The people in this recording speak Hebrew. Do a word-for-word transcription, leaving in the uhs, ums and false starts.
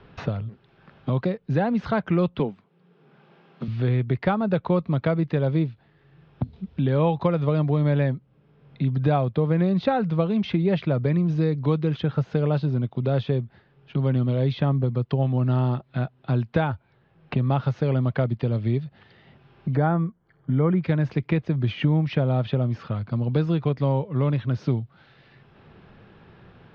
סל. אוקיי? זה היה משחק לא טוב. ובכמה דקות מכבי תל אביב, לאור כל הדברים הברורים האלה, איבדה אותו, ונענשה על דברים שיש לה, בין אם זה גודל שחסר לה, שזה נקודה ששוב אני אומר, אי שם בטרום עונה עלתה, כמה חסר למכבי תל אביב, גם לא להיכנס לקצב בשום שלב של המשחק. גם הרבה זריקות לא, לא נכנסו.